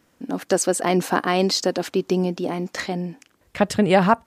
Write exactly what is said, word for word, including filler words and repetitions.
auf das, was einen vereint, statt auf die Dinge, die einen trennen. Katrin, ihr habt